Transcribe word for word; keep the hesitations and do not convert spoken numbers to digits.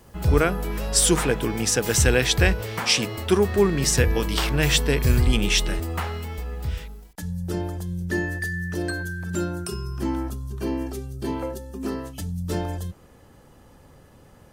Sufletul mi se veselește și trupul mi se odihnește în liniște.